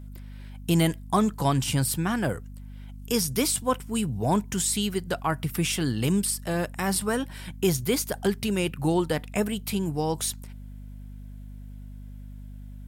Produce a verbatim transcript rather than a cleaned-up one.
in an unconscious manner. Is this what we want to see with the artificial limbs uh, as well? Is this the ultimate goal, that everything works